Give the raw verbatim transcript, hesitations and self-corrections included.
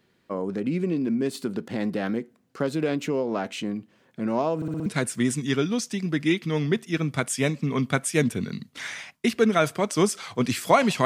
that even in the midst of the pandemic, presidential election, and all Gesundheitswesen ihre lustigen Begegnungen mit ihren Patienten und Patientinnen. Ich bin Ralf Potzus und ich freue mich heute